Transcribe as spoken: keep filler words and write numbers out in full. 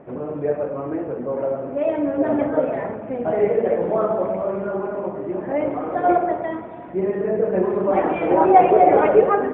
Uno envía personalmente, no graba. Sí, no, no me estoy ya. Así que te acomodan por favor en una buena posición. A ver, todos acá. Tienes treinta segundos para...